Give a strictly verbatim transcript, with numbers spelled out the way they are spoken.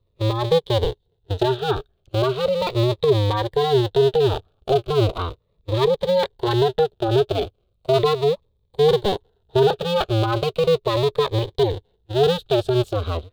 ᱢᱟᱫᱤᱠᱮᱨᱮ ᱡᱟᱦᱟᱸ ᱞᱟᱦᱟ ᱨᱮᱱᱟᱜ ᱧᱩᱛᱩᱢ ᱢᱟᱨᱠᱟᱣ ᱧᱩᱛᱩᱢ ᱛᱮᱦᱚᱸ ᱩᱯᱨᱩᱢᱚᱜᱼᱟ᱾ ᱵᱷᱟᱨᱚᱛ ᱨᱮᱭᱟᱜ ᱠᱚᱨᱱᱟᱴᱚᱠ ᱯᱚᱱᱚᱛ ᱨᱮ ᱠᱳᱰᱟᱜᱩ ᱠᱩᱨᱜ ᱦᱚᱱᱚᱛ ᱨᱮᱭᱟᱜ ᱢᱟᱫᱤᱠᱮᱨᱮ ᱛᱟᱞᱩᱠᱟᱜ ᱢᱤᱫᱴᱮᱱ ᱵᱩᱨᱩ ᱥᱴᱮᱥᱚᱱ ᱥᱟᱦᱟᱨ।